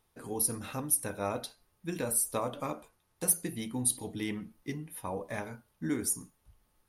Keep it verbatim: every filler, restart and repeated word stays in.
großem Hamsterrad will das Start-up das Bewegungsproblem in V R lösen.